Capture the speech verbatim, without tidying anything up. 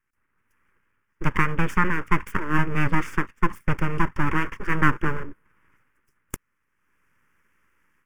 The condition affects all major structures within the thorax and abdomen.